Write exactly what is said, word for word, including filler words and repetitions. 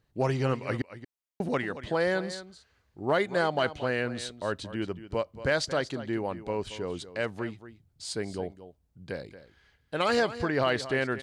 What are you going to – what are your plans? Right now my plans are to do the b- best I can do on both shows every single day. And I have pretty high standards